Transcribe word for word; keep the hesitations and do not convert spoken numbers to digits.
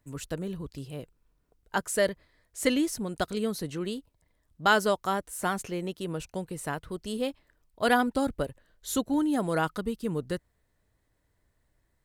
مشتمل ہوتی ہے اکثر سلیس منتقلیوں سے جڑی، بعض اوقات سانس لینے کی مشقوں کے ساتھ ہوتی ہے اور عام طور پر سکون یا مراقبے کی مدت